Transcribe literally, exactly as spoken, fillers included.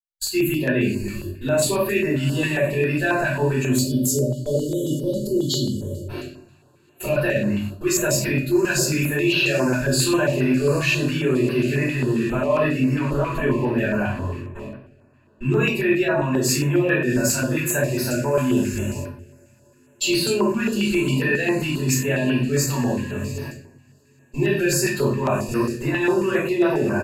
Significa legge. La sua fede gli viene accreditata come giustizia. Fratelli, questa scrittura si riferisce a una persona che riconosce Dio e che crede nelle parole di Dio proprio come Abramo. Noi crediamo nel Signore della salvezza che salvò gli impii. Ci sono due tipi di credenti cristiani in questo mondo. Nel versetto quattro viene uno che lavora,